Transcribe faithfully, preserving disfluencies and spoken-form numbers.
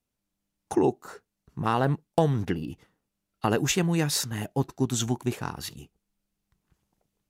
Kluk málem omdlí, ale už je mu jasné, odkud zvuk vychází.